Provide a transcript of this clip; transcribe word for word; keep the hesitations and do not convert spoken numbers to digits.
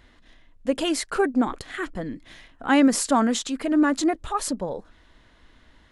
The case could not happen. I am astonished you can imagine it possible."